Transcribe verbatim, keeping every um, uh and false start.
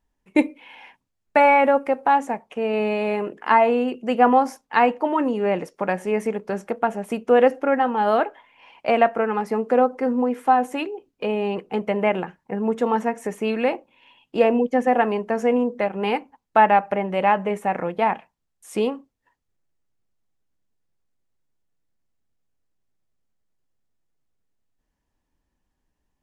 Pero, ¿qué pasa? Que hay, digamos, hay como niveles, por así decirlo. Entonces, ¿qué pasa? Si tú eres programador, eh, la programación creo que es muy fácil eh, entenderla, es mucho más accesible y hay muchas herramientas en Internet para aprender a desarrollar, ¿sí?